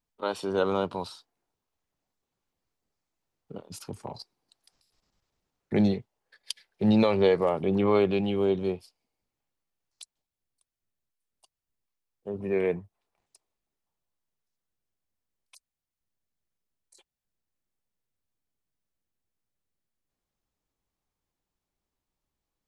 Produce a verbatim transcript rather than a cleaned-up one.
Ouais, c'est la bonne réponse. Ouais, c'est très fort. Le niveau. Le niveau, non, je l'avais pas. Le niveau est le niveau est élevé. Vas-y, Leven.